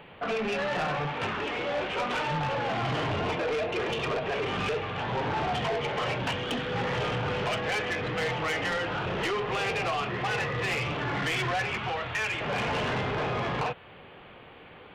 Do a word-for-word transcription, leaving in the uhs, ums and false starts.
Attention, Space Rangers. You've landed on Planet Z. Be ready for anything.